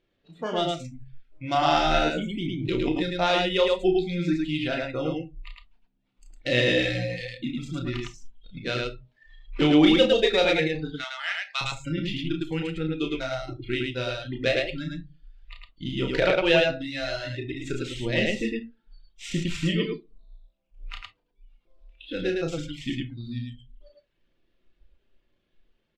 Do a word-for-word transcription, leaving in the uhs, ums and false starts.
informação. Mas, enfim, eu vou tentar ir aos pouquinhos aqui já, então, é, ir por cima deles, tá ligado? Eu ainda vou declarar guerra da Dinamarca, bastante, ainda depois de dominar o trade da Lubeck, né? E eu quero apoiar também a independência da Suécia, se possível. Já deve estar sendo possível, inclusive.